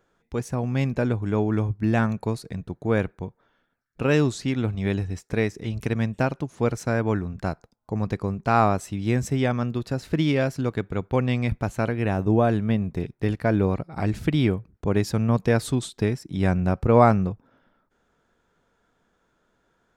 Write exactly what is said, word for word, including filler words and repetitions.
pues aumenta los glóbulos blancos en tu cuerpo, reducir los niveles de estrés e incrementar tu fuerza de voluntad. Como te contaba, si bien se llaman duchas frías, lo que proponen es pasar gradualmente del calor al frío. Por eso no te asustes y anda probando.